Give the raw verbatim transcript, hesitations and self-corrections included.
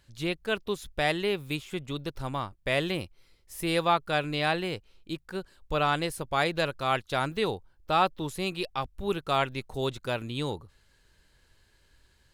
जेकर तुस पैह्‌ले विश्व जुद्ध थमां पैह्‌लें सेवा करने आह्‌ले इक पुराने सपाही दा रिकार्ड चांह्‌दे ओ, तां तुसें गी आपूं रिकार्ड दी खोज करनी होग।